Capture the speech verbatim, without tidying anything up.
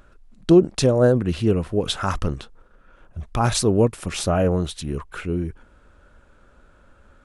Don't tell anybody here of what's happened, and pass the word for silence to your crew.